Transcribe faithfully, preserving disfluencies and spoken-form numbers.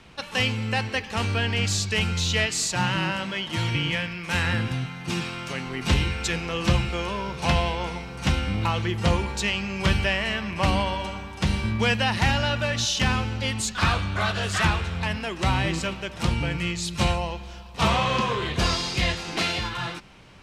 I think that the company stinks, yes, I'm a union man. When we meet in the local hall, I'll be voting with them all. With a hell of a shout, it's out, brothers, out, and the rise of the company's fall. Oh,